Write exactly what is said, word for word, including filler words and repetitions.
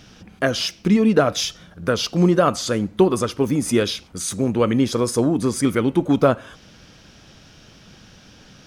as prioridades das comunidades em todas as províncias. Segundo a ministra da Saúde, Silvia Lutucuta,